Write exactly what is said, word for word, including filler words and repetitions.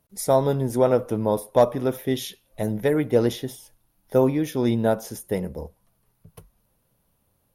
Salmon is one of the most popular fish and very delicious, though usually not sustainable.